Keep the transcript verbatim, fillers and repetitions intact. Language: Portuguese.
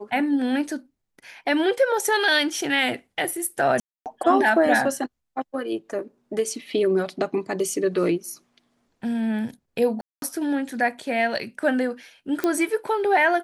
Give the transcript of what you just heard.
É muito, é muito emocionante, né? Essa história. Não Qual dá foi a sua pra. cena favorita desse filme, Auto da Compadecida dois? Hum, eu gosto muito daquela. Quando eu, inclusive, quando ela